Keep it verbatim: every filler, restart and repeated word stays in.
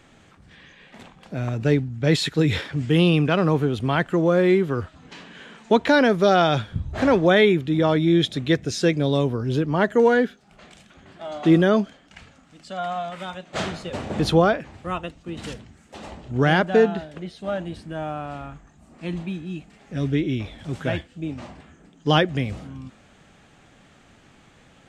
Uh, they basically beamed. I don't know if it was microwave or what kind of uh, what kind of wave do y'all use to get the signal over? Is it microwave? Uh, do you know? It's a uh, rocket precip. It's what? Rocket precip. Rapid? And, uh, this one is the L B E. L B E, okay. Light beam. Light beam. Mm.